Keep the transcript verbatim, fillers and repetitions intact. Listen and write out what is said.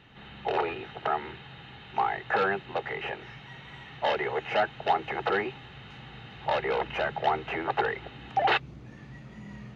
away from my current location. Audio check one two three. Audio check one two three.